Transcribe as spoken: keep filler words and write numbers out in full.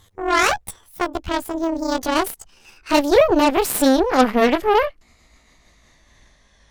"What?" said the person whom he addressed. "Have you never seen or heard of her?"